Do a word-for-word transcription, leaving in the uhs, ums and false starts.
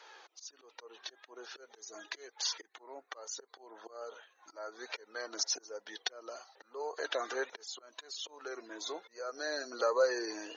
Si l'autorité pourrait faire des enquêtes, ils pourront passer pour voir la vie que mènent ces habitants-là. L'eau est en train de sointer sous leur maison. Il y a même là-bas